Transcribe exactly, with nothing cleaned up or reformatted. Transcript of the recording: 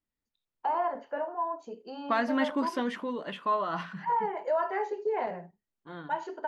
Era, tipo, era um monte. E Quase uma teve até excursão um. escol- escolar. É, eu até achei que era. Ah, Mas, tipo,